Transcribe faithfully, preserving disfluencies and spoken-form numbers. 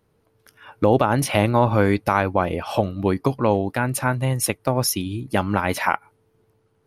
老闆請我去大圍紅梅谷路間餐廳食多士飲奶茶